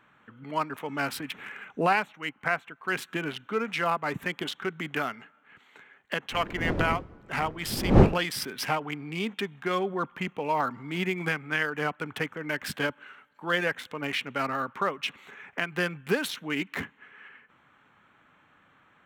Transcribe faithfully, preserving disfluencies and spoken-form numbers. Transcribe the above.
Wonderful message. Last week, Pastor Chris did as good a job, I think, as could be done at talking about how we see places, how we need to go where people are, meeting them there to help them take their next step. Great explanation about our approach. And then this week,